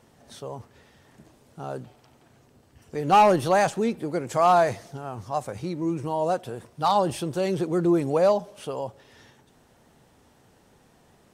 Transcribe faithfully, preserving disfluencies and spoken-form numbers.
So uh, we acknowledged last week that we're going to try, uh, off of Hebrews and all that, to acknowledge some things that we're doing well. So